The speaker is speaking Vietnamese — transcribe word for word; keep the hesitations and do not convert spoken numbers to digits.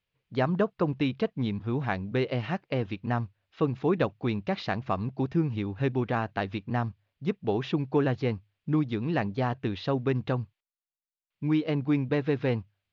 Giám đốc công ty trách nhiệm hữu hạn bê e hát e Việt Nam, phân phối độc quyền các sản phẩm của thương hiệu Hebora tại Việt Nam, giúp bổ sung collagen, nuôi dưỡng làn da từ sâu bên trong. Nguyen Nguyen bê vê vê en,